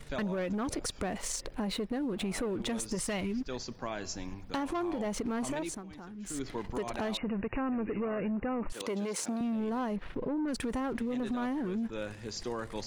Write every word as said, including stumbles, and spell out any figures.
And were it not expressed, I should know what you thought just the same. Still surprising. I've wondered at it myself sometimes, that I should have become, as it were, engulfed in this new life, almost wut without will of my own. The historical